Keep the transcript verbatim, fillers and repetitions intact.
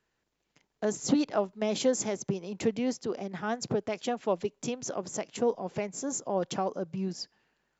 a suite of measures has been introduced to enhance protection for victims of sexual offences or child abuse